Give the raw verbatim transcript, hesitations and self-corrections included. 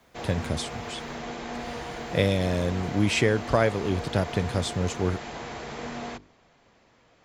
ten customers. And we shared privately with the top ten customers. We're